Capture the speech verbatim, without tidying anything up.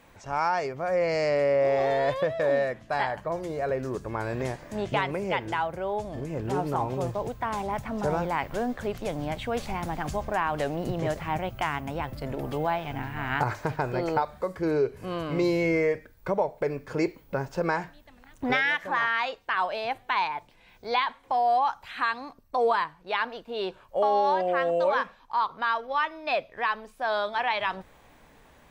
ใช่พระเอกแต่ก็มีอะไรหลุดออกมาแล้วเนี่ยมีการกัดดาวรุ่งเราสองคนก็อุตายแล้วทำไมล่ะเรื่องคลิปอย่างเงี้ยช่วยแชร์มาทางพวกเราเดี๋ยวมีอีเมลท้ายรายการนะอยากจะดูด้วยนะคะนะครับก็คือมีเขาบอกเป็นคลิปนะใช่ไหมหน้าคล้ายเต่า เอ เอฟ แปดและโป๊ทั้งตัวย้ำอีกทีโป๊ทั้งตัวออกมาว่อนเน็ตรำเซิงอะไรรำ